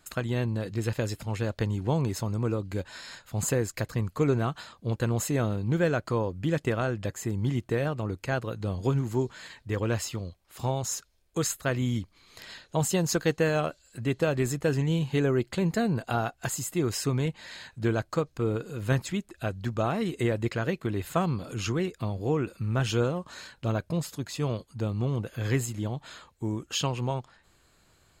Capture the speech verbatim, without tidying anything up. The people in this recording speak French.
Australienne des Affaires étrangères Penny Wong et son homologue française Catherine Colonna ont annoncé un nouvel accord bilatéral d'accès militaire dans le cadre d'un renouveau des relations France-Australie. L'ancienne secrétaire d'État des États-Unis, Hillary Clinton, a assisté au sommet de la COP vingt-huit à Dubaï et a déclaré que les femmes jouaient un rôle majeur dans la construction d'un monde résilient au changement